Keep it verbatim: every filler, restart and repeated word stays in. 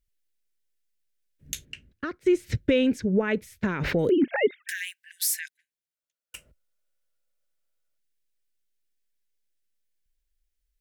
Artist paints white star for sky blue circle.